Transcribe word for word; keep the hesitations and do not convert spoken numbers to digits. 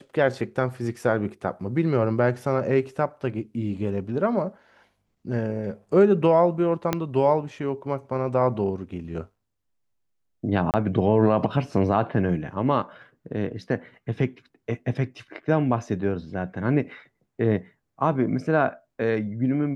gerçekten fiziksel bir kitap mı? Bilmiyorum. Belki sana e-kitap da ge- iyi gelebilir ama e, öyle doğal bir ortamda doğal bir şey okumak bana daha doğru geliyor. Ya abi doğruluğa bakarsan zaten öyle ama e, işte efektif e- efektiflikten bahsediyoruz zaten. Hani e, abi mesela e, günümün